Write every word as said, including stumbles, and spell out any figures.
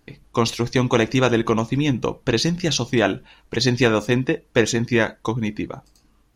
construcción colectiva del conocimiento, presencia social, presencia docente, presencia cognitiva.